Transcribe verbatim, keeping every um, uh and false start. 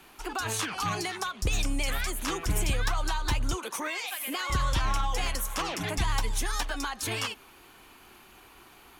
about you all in my business. It's lucrative, roll out like Ludacris. Now my life bad as fuck. I got a jump in my jeans.